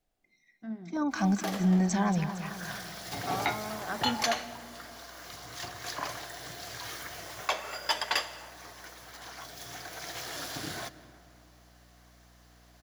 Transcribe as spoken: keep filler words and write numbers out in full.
음. 수영 강습 듣는 사람인 거야. 아, 아 그러니까